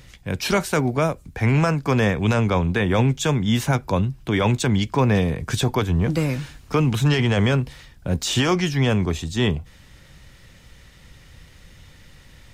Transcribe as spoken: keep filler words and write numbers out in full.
추락사고가 백만 건의 운항 가운데 영 점 이사 건 또 영 점 이 건에 그쳤거든요. 네. 그건 무슨 얘기냐면 지역이 중요한 것이지